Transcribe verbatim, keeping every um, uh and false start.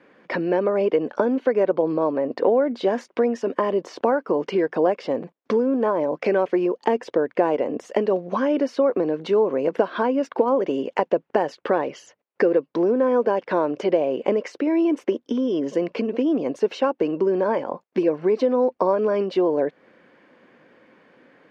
Commemorate an unforgettable moment or just bring some added sparkle to your collection, Blue Nile can offer you expert guidance and a wide assortment of jewelry of the highest quality at the best price. Go to Blue Nile dot com today and experience the ease and convenience of shopping Blue Nile, the original online jeweler.